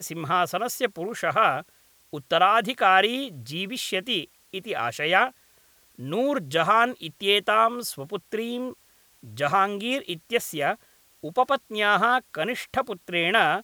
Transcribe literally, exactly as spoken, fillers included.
सिंहासनस्य पुरुषः उत्तराधिकारी जीविष्यति इति आशया, नूर् जहान् इत्येतां स्वपुत्रीं जहाङ्गीर् इत्यस्य उपपत्न्याः कनिष्ठपुत्रेण